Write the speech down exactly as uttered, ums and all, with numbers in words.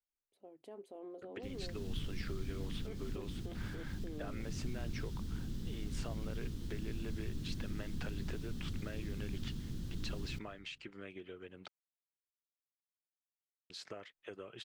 Soracağım, sormaz olur mu? Bilinçli olsun, şöyle olsun, böyle olsun denmesinden çok insanları belirli bir işte mentalitede tutmaya yönelik bir çalışmaymış gibime geliyor benim. Ya da işte